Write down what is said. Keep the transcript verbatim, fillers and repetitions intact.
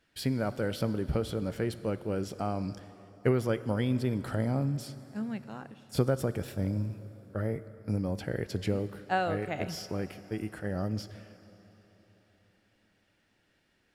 I've seen it out there. Somebody posted on their Facebook was, um, it was like Marines eating crayons. Oh my gosh. So that's like a thing, right? In the military, it's a joke. Oh, right? Okay. It's like they eat crayons.